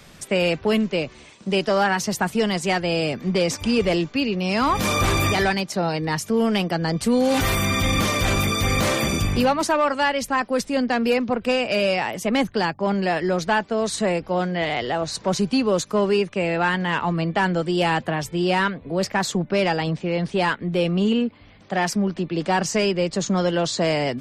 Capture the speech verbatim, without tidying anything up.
este puente de todas las estaciones ya de, de esquí del Pirineo. Ya lo han hecho en Astún, en Candanchú. Y vamos a abordar esta cuestión también porque eh, se mezcla con los datos, eh, con eh, los positivos COVID que van aumentando día tras día. Huesca supera la incidencia de mil tras multiplicarse y de hecho es uno de los... Eh,